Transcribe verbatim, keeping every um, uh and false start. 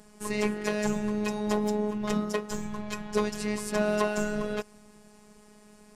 से करूँ माँ तुझ सा